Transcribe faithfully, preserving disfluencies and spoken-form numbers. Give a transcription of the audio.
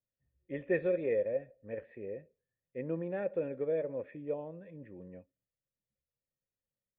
Il tesoriere, Mercier, è nominato nel governo Fillon in giugno.